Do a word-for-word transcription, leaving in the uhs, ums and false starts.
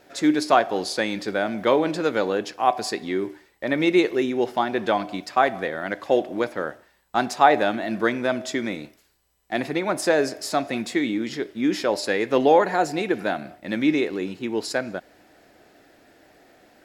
two disciples, saying to them, "Go into the village opposite you, and immediately you will find a donkey tied there and a colt with her. Untie them and bring them to me. And if anyone says something to you, you shall say, 'The Lord has need of them,' and immediately he will send them."